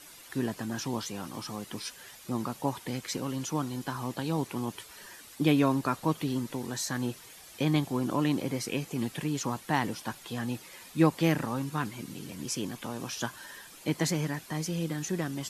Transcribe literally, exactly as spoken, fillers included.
Kyllä tämä suosionosoitus, jonka kohteeksi olin Suonnin taholta joutunut, ja jonka kotiin tullessani, ennen kuin olin edes ehtinyt riisua päällystakkiani, jo kerroin vanhemmilleni siinä toivossa, että se herättäisi heidän sydämestään